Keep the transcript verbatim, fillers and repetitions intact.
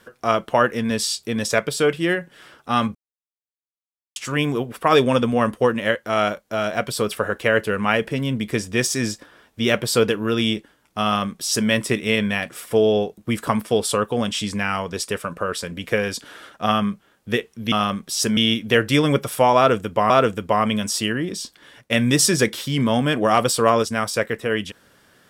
uh, part in this in this episode here. Um, extremely, probably one of the more important uh, uh, episodes for her character, in my opinion, because this is the episode that really um, cemented in that full. We've come full circle, and she's now this different person because um, the the um, they're dealing with the fallout of the bomb of the bombing on Ceres, and this is a key moment where Avasarala is now Secretary General.